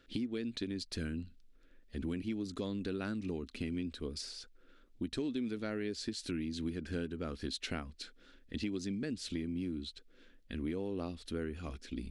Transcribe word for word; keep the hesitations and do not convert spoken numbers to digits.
He went in his turn, and when he was gone the landlord came in to us. We told him the various histories we had heard about his trout, and he was immensely amused, and we all laughed very heartily.